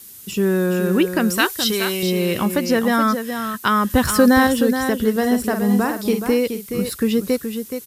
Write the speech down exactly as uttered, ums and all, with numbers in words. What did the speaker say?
Je... je... Oui, comme ça. Oui, comme j'ai... ça. J'ai... En fait, j'avais, en fait, un... j'avais un... un personnage, un personnage qui s'appelait Vanessa Bomba, qui était, qui était ce que j'étais, que j'étais